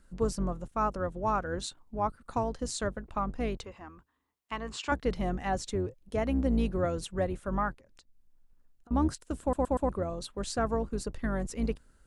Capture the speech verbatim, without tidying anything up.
bosom of the Father of waters, Walker called his servant Pompey to him, and instructed him as to getting the Negroes ready for market. Amongst the four Negroes were several whose appearance indicated